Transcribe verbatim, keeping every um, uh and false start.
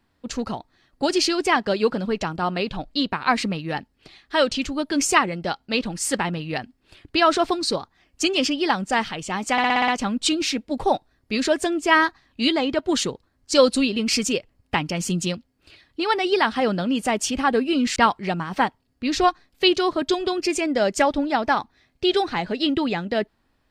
出口，国际石油价格有可能会涨到每桶一百二十美元，还有提出个更吓人的每桶四百美元。不要说封锁，仅仅是伊朗在海峡加强军事布控，比如说增加鱼雷的部署，就足以令世界胆战心惊。另外呢，伊朗还有能力在其他的运输道惹麻烦，比如说非洲和中东之间的交通要道、地中海和印度洋的